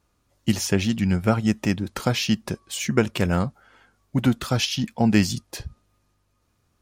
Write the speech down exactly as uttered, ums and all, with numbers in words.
Il s'agit d'une variété de trachyte subalcalin ou de trachyandésite.